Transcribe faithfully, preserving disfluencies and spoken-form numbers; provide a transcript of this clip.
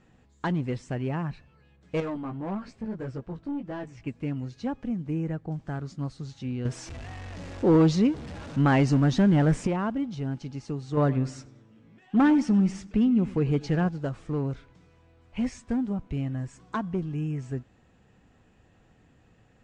Aniversariar é uma amostra das oportunidades que temos de aprender a contar os nossos dias. Hoje, mais uma janela se abre diante de seus olhos. Mais um espinho foi retirado da flor, restando apenas a beleza